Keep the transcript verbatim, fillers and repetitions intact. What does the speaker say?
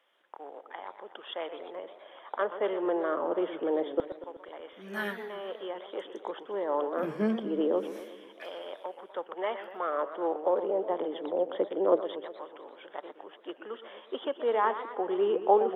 από τους Έλληνες, αν θέλουμε να ορίσουμε ένα ιστορικό πλαίσιο, ναι. είναι οι αρχές του εικοστού αιώνα mm-hmm. κυρίως, ε, όπου το πνεύμα του οριενταλισμού, ξεκινώντας και από τους γαλλικούς κύκλους, είχε επηρεάσει πολύ όλους